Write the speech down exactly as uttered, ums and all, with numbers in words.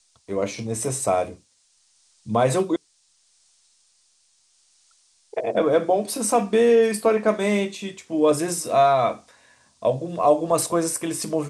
Eu acho necessário. Mas eu, é, é bom pra você saber historicamente, tipo, às vezes a, algum, algumas coisas que ele se